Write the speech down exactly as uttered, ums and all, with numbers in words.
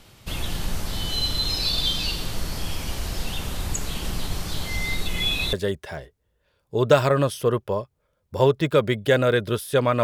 ଯାଇଥାଏ। ଉଦାହରଣ ସ୍ୱରୂପ, ଭୌତିକ ବିଜ୍ଞାନରେ ଦୃଶ୍ୟମାନ